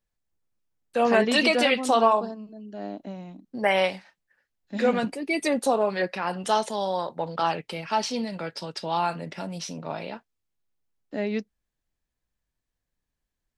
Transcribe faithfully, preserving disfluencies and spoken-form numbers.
그러면 달리기도 해본다고 뜨개질처럼, 했는데, 예. 네. 그러면 뜨개질처럼 이렇게 앉아서 뭔가 이렇게 하시는 걸 더 좋아하는 편이신 거예요? 네,